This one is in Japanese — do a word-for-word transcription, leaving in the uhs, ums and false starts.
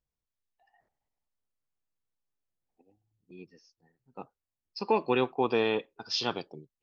いいですね。なんか、そこはご旅行で、なんか調べてみて。